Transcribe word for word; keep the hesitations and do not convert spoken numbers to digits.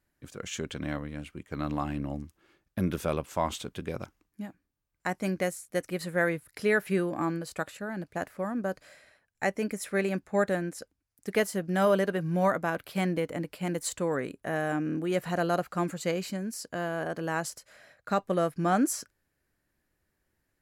if there are certain areas we can align on and develop faster together. Yeah, I think that's that gives a very clear view on the structure and the platform, but I think it's really important to get to know a little bit more about Candid and the Candid story. Um, we have had a lot of conversations uh, the last couple of months.